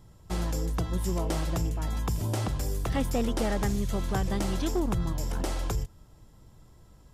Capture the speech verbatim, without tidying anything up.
bu züvallardan ibarətdir. Xəstəlik yaradan mikroplardan necə qorunmaq olar?